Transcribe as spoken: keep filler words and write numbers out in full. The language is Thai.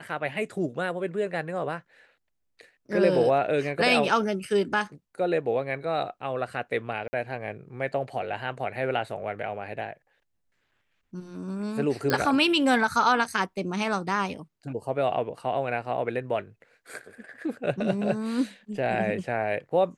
ราคาไปให้ถูกมากเพราะเป็นเพื่อนกันนึกออกปะเออก็เลยบอกว่าเอองั้นก็ไปเอาแล้วอย่างนี้เอาเงินคืนปะก็เลยบอกว่างั้นก็เอาราคาเต็มมาก็ได้ถ้างั้นไม่ต้องผ่อนละห้ามผ่อนให้เวลาสองวันไปเอามาให้ได้อืมสรุปคือมันเอาแล้วเขาไม่มีเงินแล้วเขาเอาราคาเต็มมาให้เราได้เหรอสรุปเขาไปเอาเอาเขาเอาเงินนะเขาเอาไปเล่นบอล อืม ใช่ใช่เพราะว่า